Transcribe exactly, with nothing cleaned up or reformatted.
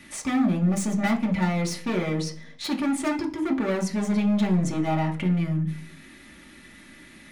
Standing Missus McIntyre's fears, she consented to the boys visiting Jonesy that afternoon.